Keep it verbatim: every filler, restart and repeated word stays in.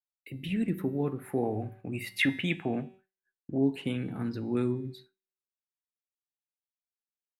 A beautiful waterfall with two people walking on the road.